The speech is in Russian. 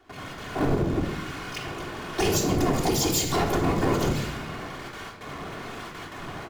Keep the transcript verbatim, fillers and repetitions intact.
Песня две тысячи пятого года.